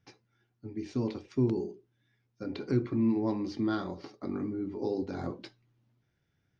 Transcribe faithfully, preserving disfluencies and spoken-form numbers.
and be thought a fool than to open one's mouth and remove all doubt.